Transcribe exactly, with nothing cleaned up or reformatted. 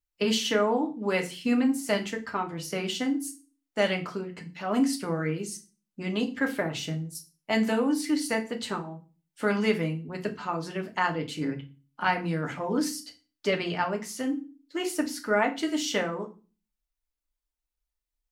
a show with human-centric conversations that include compelling stories, unique professions, and those who set the tone for living with a positive attitude. I'm your host, Debbie Ellickson. Please subscribe to the show